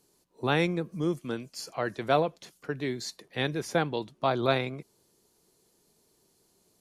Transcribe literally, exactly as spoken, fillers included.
Lang movements are developed, produced, and assembled by Lang.